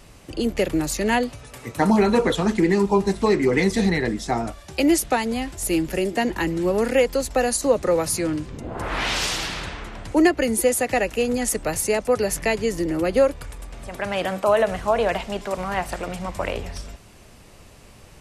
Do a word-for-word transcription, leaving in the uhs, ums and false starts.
internacional. Estamos hablando de personas que vienen en un contexto de violencia generalizada. En España se enfrentan a nuevos retos para su aprobación. Una princesa caraqueña se pasea por las calles de Nueva York. Siempre me dieron todo lo mejor y ahora es mi turno de hacer lo mismo por ellos.